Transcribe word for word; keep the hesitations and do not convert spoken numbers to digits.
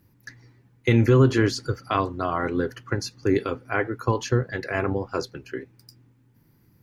In villagers of Al-Nar lived principally of agriculture and animal husbandry.